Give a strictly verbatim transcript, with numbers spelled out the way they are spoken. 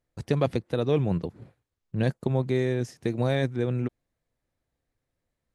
cuestión va a afectar a todo el mundo. No es como que si te mueves de un